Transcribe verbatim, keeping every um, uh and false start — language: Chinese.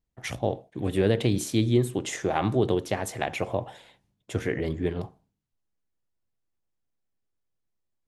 之后，我觉得这一些因素全部都加起来之后，就是人晕了。